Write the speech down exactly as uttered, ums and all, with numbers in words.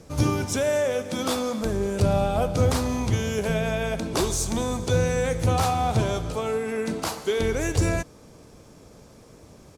तुझे दिल मेरा दंग है, हुस्न देखा है पर तेरे